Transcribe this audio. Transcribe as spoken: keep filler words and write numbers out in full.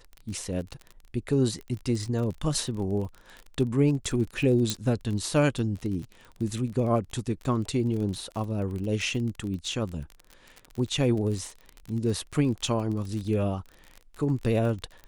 he said, because it is now possible to bring to a close that uncertainty with regard to the continuance of our relation to each other, which I was, in the springtime of the year, compelled